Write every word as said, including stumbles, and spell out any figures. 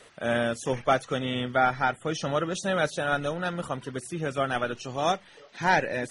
صحبت کنیم و حرفای شما رو بشنویم. از شنونده‌مون هم میخوام که به سی هزار و نود و چهار هر